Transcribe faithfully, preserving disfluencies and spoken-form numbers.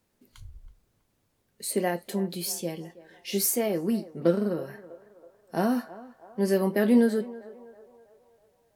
Cela tombe du ciel. Je sais, oui, brrr. Ah, nous avons perdu nos auteurs.